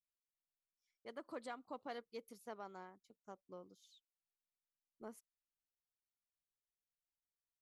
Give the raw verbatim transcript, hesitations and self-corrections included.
Ya da kocam koparıp getirse bana çok tatlı olur. Nasıl?